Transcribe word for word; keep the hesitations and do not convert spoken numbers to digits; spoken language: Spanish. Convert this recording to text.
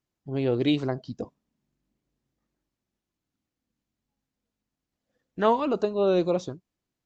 medio gris, blanquito. No, lo tengo de decoración.